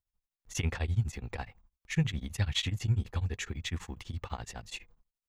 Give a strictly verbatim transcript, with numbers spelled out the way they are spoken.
掀开窨井盖，顺着一架十几米高的垂直扶梯爬下去，